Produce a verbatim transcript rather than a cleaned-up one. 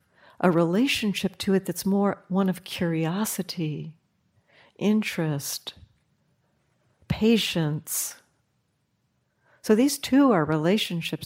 a relationship to it that's more one of curiosity, interest, patience. So these two are relationships